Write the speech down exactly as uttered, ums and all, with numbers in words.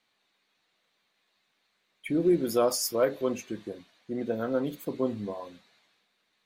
Thury besaß zwei Grundstücke, die miteinander nicht verbunden waren.